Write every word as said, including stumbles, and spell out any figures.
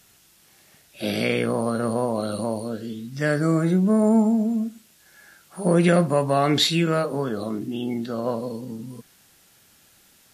Hey, hoj, hoj, hoj, de nagy volt, hogy a babám szíve olyan, mint a